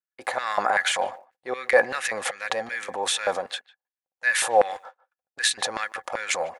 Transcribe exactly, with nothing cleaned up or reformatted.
Be calm, Axel. You will get nothing from that immovable servant. Therefore, listen to my proposal.